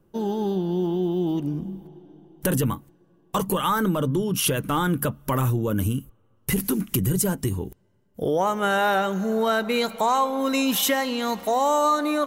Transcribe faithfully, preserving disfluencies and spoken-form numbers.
तर्जमा, और कुरान मरदूद शैतान का पढ़ा हुआ नहीं, फिर तुम किधर जाते हो? वमा हुवा बिक़ौलि शैतानिर